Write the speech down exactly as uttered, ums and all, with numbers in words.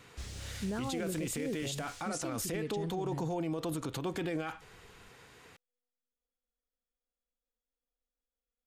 いちがつに制定した新たな政党登録法に基づく届け出が